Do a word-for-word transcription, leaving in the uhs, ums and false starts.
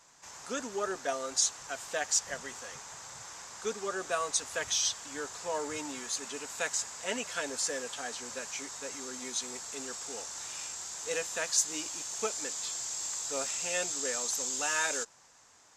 Good water balance affects everything. Good water balance affects your chlorine usage. It affects any kind of sanitizer that you, that you are using in your pool. It affects the equipment, the handrails, the ladder.